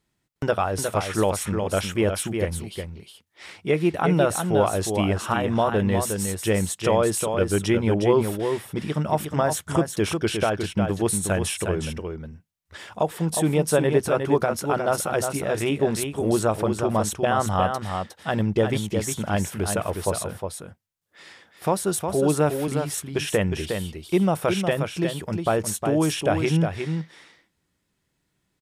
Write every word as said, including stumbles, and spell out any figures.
andere als verschlossen oder schwer zugänglich. Er geht anders vor als die High Modernists James Joyce oder Virginia Woolf mit ihren oftmals kryptisch gestalteten Bewusstseinsströmen. Auch funktioniert seine Literatur ganz anders als die Erregungsprosa von Thomas Bernhard, einem der wichtigsten Einflüsse auf Fosse. Vosses Prosa fließt beständig, immer verständlich und bald stoisch dahin,